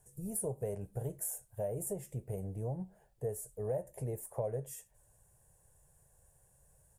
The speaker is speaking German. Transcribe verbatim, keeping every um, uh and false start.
Isobel Briggs Reisestipendium des Radcliffe College